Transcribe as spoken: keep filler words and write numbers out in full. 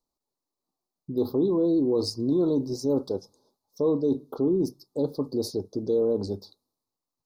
The freeway was nearly deserted, though they cruised effortlessly to their exit.